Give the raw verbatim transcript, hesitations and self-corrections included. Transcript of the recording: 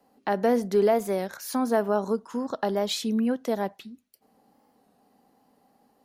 à base de laser sans avoir recours à la chimiothérapie.